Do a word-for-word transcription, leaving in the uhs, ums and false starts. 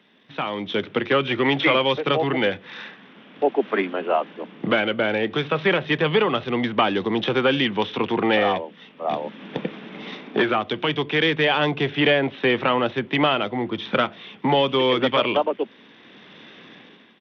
Soundcheck, perché oggi comincia sì, la vostra poco, tournée. Poco prima, esatto. Bene, bene. Questa sera siete a Verona, se non mi sbaglio, cominciate da lì il vostro tournée. Bravo, bravo. Esatto, e poi toccherete anche Firenze fra una settimana, comunque ci sarà modo sì, di parlare. Sabato